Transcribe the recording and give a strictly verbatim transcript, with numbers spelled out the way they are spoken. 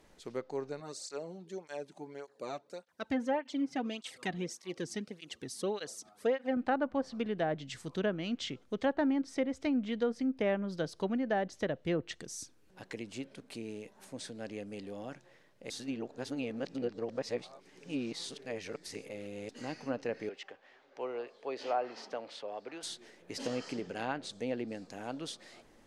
sob a coordenação de um médico homeopata. Apesar de inicialmente ficar restrito a cento e vinte pessoas, foi aventada a possibilidade de, futuramente, o tratamento ser estendido aos internos das comunidades terapêuticas. Acredito que funcionaria melhor isso na comunidade terapêutica, pois lá eles estão sóbrios, estão equilibrados, bem alimentados.